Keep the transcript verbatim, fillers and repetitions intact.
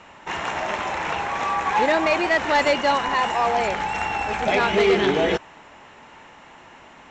You know, maybe that's why they don't have all eight. This is not big enough.